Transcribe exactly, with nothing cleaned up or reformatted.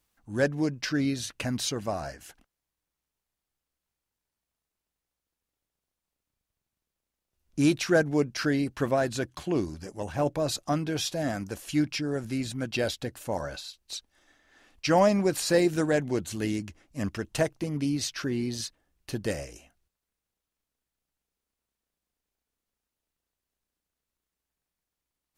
Redwood trees can survive. Each redwood tree provides a clue that will help us understand the future of these majestic forests. Join with Save the Redwoods League in protecting these trees today.